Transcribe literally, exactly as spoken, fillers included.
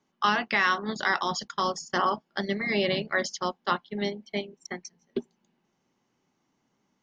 Autograms are also called self-enumerating or self-documenting sentences.